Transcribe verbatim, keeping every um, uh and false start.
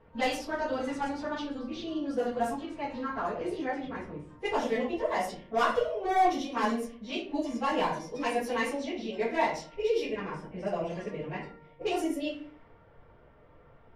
E aí esses cortadores, eles fazem os formatinhos dos bichinhos, da decoração que eles querem de Natal. Eles se divertem demais com isso. Você pode ver no Pinterest. Lá tem um monte de imagens de puffs variados. Os mais tradicionais são os de gingerbread. Tem gengibre na massa. Eles adoram, já perceberam, né? E tem os sesame